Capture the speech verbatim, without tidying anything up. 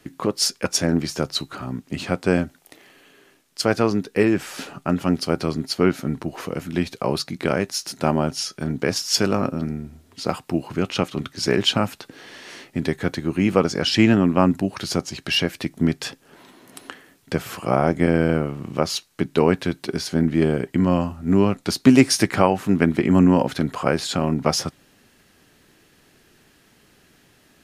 kurz erzählen, wie es dazu kam. Ich hatte zweitausendelf, Anfang zweitausendzwölf ein Buch veröffentlicht, Ausgegeizt, damals ein Bestseller, ein Sachbuch Wirtschaft und Gesellschaft. In der Kategorie war das erschienen und war ein Buch, das hat sich beschäftigt mit der Frage, was bedeutet es, wenn wir immer nur das Billigste kaufen, wenn wir immer nur auf den Preis schauen, was hat